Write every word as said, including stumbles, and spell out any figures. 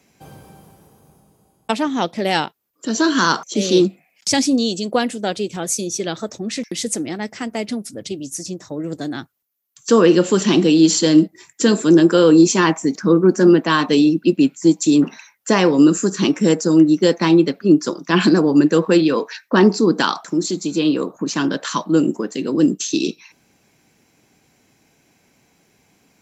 早上好 Claire。 早上好，谢谢。相信你已经关注到这条信息了，和同事是怎么样来看待政府的这笔资金投入的呢？作为一个妇产科医生，政府能够一下子投入这么大的一一笔资金，在我们妇产科中一个单一的病种，当然了，我们都会有关注到，同事之间有互相的讨论过这个问题。